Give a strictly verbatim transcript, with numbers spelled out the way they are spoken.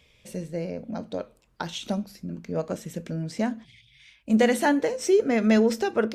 Es de un autor, Ashton, si no me equivoco, así se pronuncia. Interesante, sí, me, me gusta porque